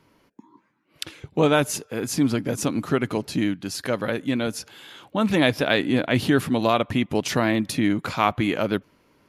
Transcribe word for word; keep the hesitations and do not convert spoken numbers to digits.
Well, that's, it seems like that's something critical to discover. I, you know, it's one thing I, th- I, you know, I hear from a lot of people trying to copy other